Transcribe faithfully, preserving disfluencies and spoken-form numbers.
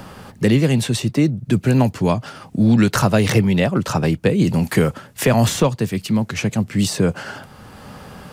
d'aller vers une société de plein emploi où le travail rémunère, le travail paye, et donc euh, faire en sorte effectivement que chacun puisse euh,